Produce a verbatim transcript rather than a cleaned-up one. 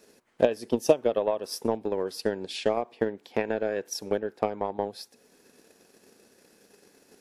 As you can see, I've got a lot of snowblowers here in the shop. Here in Canada, it's wintertime almost.